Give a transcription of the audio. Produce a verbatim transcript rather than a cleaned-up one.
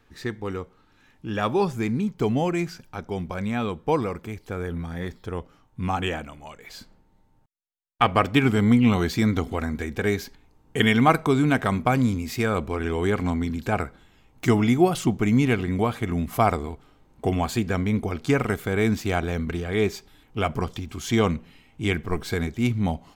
Dice Polo, la voz de Nito Mores acompañado por la orquesta del maestro Mariano Mores. A partir de mil novecientos cuarenta y tres, en el marco de una campaña iniciada por el gobierno militar que obligó a suprimir el lenguaje lunfardo, como así también cualquier referencia a la embriaguez, la prostitución y el proxenetismo